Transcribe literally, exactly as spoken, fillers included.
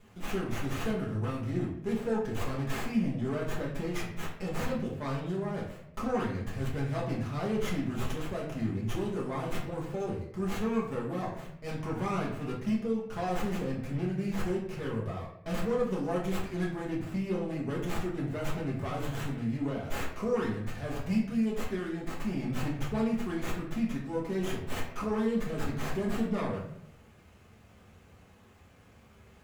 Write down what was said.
The service is centered around you. They focus on exceeding your expectations and simplifying your life. Corient has been helping high achievers just like you enjoy their lives more fully, preserve their wealth, and provide for the people, causes, and communities they care about. As one of the largest integrated fee-only registered investment advisors in the U S, Corient has deeply experienced teams in twenty-three strategic locations. Corient has extensive knowledge